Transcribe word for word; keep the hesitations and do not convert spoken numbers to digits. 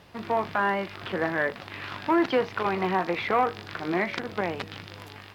four point five kilohertz. We're just going to have a short commercial break.